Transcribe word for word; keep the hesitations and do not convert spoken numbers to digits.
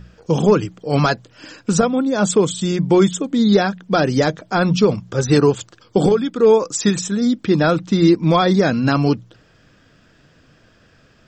غالب آمد. زمانی اساسی با حساب یک بر یک انجام پذیرفت. غالب را سلسله پنالتی معین نمود.